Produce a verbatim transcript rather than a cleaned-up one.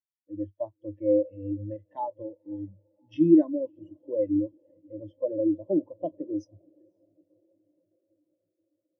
e del fatto che eh, il mercato eh, gira molto su quello e lo spoiler aiuta. Comunque, a parte questo,